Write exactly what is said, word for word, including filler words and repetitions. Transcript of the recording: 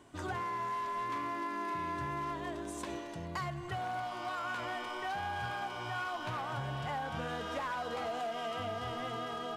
class, and no one, no, no one ever doubted